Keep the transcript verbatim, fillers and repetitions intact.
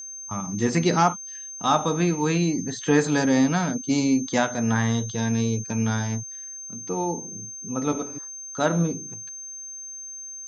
हाँ, जैसे कि आप आप अभी वही स्ट्रेस ले रहे हैं ना कि क्या करना है क्या नहीं करना है। तो मतलब कर्म